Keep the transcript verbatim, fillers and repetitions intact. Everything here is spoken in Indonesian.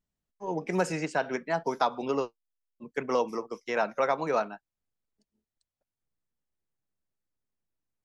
Oh, mungkin masih sisa duitnya aku tabung dulu. Mungkin belum belum kepikiran. Kalau kamu gimana?